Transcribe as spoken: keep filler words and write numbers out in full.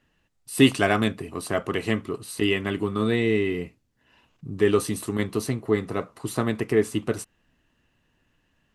Sí, claramente. O sea, por ejemplo, si en alguno de, de los instrumentos se encuentra justamente que es hiper